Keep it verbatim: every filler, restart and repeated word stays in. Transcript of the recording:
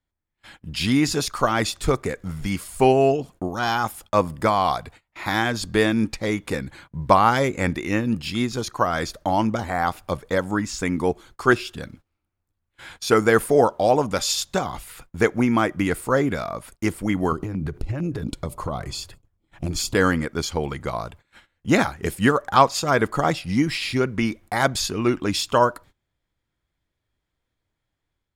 Jesus Christ took it. The full wrath of God has been taken by and in Jesus Christ on behalf of every single Christian. So therefore, all of the stuff that we might be afraid of if we were independent of Christ and staring at this holy God, yeah, if you're outside of Christ, you should be absolutely stark